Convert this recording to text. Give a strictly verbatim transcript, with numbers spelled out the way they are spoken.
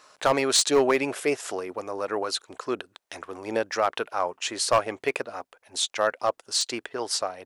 Tommy was still waiting faithfully when the letter was concluded, and when Lena dropped it out, she saw him pick it up and start up the steep hillside